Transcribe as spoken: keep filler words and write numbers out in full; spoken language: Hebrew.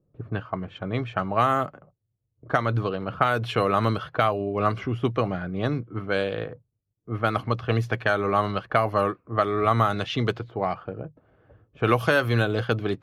לפני חמש שנים, שאמרה כמה דברים. אחד, שעולם המחקר הוא עולם שהוא סופר מעניין, ו... ואנחנו מתחילים להסתכל על עולם המחקר ועל, ועל עולם האנשים בתצורה אחרת, שלא חייבים ללכת